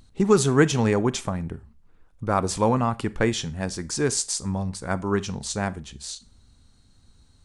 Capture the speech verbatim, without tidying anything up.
He was originally a witch-finder, about as low an occupation as exists amongst Aboriginal savages.